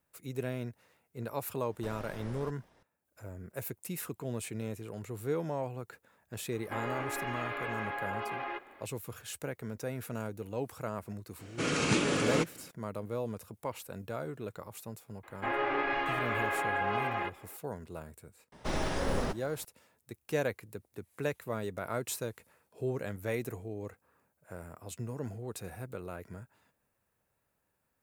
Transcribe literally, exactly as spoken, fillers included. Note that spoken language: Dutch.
Of iedereen in de afgelopen jaren enorm um, effectief geconditioneerd is om zoveel mogelijk een serie aannames te maken naar elkaar toe. Alsof we gesprekken meteen vanuit de loopgraven moeten voeren. Leeft, maar dan wel met gepaste en duidelijke afstand van elkaar. Iedereen heeft zo'n mening al gevormd, lijkt het. Juist de kerk, de, de plek waar je bij uitstek hoor en wederhoor uh, als norm hoort te hebben, lijkt me.